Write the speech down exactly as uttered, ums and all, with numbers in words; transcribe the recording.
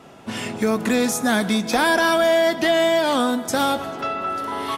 Your grace na the jar away day on top.